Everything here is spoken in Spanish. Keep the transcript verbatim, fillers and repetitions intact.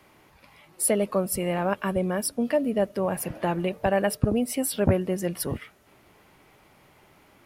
Se le consideraba además un candidato aceptable para las provincias rebeldes del sur.